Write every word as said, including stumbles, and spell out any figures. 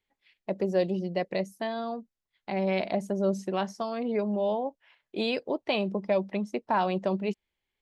Episódios de depressão, eh, essas oscilações de humor e o tempo, que é o principal. Então,